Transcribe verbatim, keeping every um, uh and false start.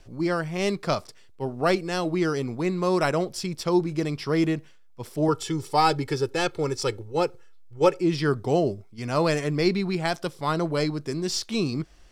We are handcuffed. But right now we are in win mode. I don't see Toby getting traded before two five because at that point it's like, what what is your goal? You know, and, and maybe we have to find a way within the scheme